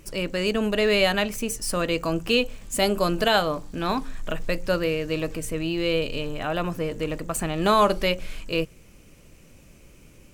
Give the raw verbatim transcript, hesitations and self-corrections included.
Eh, pedir un breve análisis sobre con qué se ha encontrado, ¿no? Respecto de, de lo que se vive, eh, hablamos de, de lo que pasa en el norte. Eh,